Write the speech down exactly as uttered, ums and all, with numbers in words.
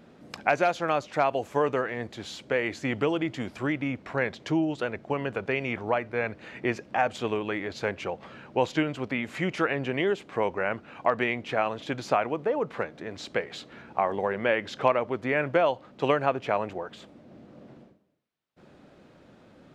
As astronauts travel further into space, the ability to three D print tools and equipment that they need right then is absolutely essential. Well, students with the Future Engineers program are being challenged to decide what they would print in space. Our Lori Meggs caught up with Deanne Bell to learn how the challenge works.